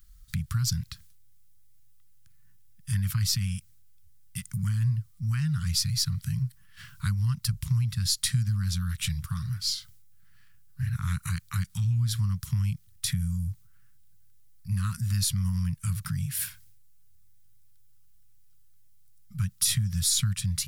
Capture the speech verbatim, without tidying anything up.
be present. And if I say, it, when, when I say something, I want to point us to the resurrection promise. Right? I, I, I always want to point to not this moment of grief, but to the certainty